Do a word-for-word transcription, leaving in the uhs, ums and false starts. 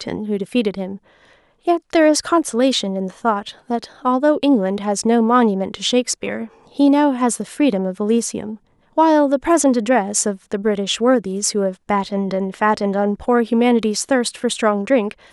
Wellington who defeated him. Yet there is consolation in the thought that, although England has no monument to Shakespeare, he now has the freedom of Elysium, while the present address of the British worthies who have battened and fattened on poor humanity's thirst for strong drink